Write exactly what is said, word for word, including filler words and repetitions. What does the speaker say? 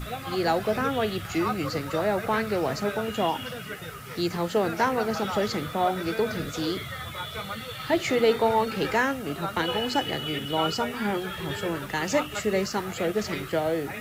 二樓嘅單位業主完成咗有關嘅維修工作，而投訴人單位嘅滲水情況亦都停止。喺處理個案期間，聯合辦公室人員耐心向投訴人解釋處理滲水嘅程序。